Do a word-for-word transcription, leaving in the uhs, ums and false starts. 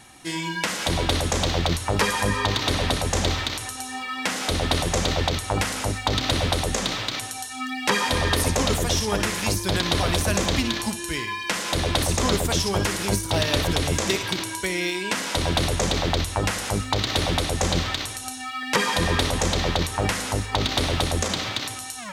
Psycho le facho intégriste n'aime pas les salopines coupées. Psycho le facho intégriste rêve de les découper.